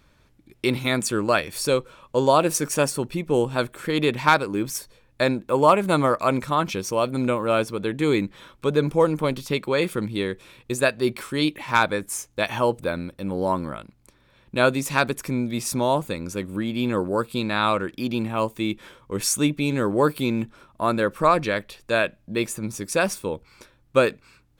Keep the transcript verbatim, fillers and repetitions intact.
enhance your life. So a lot of successful people have created habit loops, and a lot of them are unconscious. A lot of them don't realize what they're doing. But the important point to take away from here is that they create habits that help them in the long run. Now, these habits can be small things like reading or working out or eating healthy or sleeping or working on their project that makes them successful. But